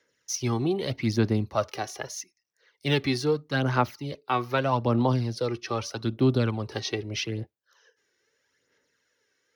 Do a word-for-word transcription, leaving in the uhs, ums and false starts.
سیومین اپیزود این پادکست هستید. این اپیزود در هفته اول آبان ماه هزار و چهارصد و دو داره منتشر میشه